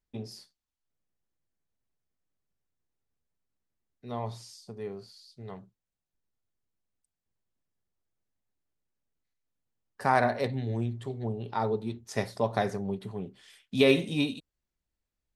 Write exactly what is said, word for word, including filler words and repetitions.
Isso. Nossa, Deus, não. Cara, é muito ruim. A água de certos locais é muito ruim. E aí,